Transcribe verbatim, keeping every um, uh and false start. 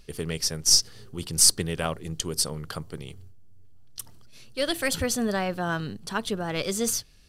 if it makes sense, we can spin it out into its own company. You're the first person that I've um, talked to about it. Is this